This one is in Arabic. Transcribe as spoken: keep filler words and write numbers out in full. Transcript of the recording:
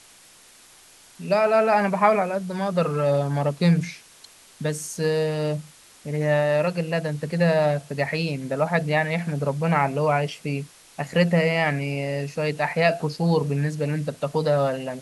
لا لا لا، انا بحاول على قد ما اقدر آه، ما راكمش. بس آه، يا راجل، لا ده انت كده في جحيم. ده الواحد يعني يحمد ربنا على اللي هو عايش فيه. اخرتها ايه يعني؟ آه، شوية احياء قشور بالنسبة اللي انت بتاخدها، ولا